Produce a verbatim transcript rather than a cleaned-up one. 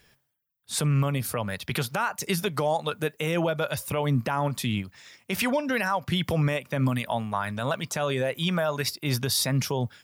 some money from it, because that is the gauntlet that Aweber are throwing down to you. If you're wondering how people make their money online, then let me tell you, their email list is the central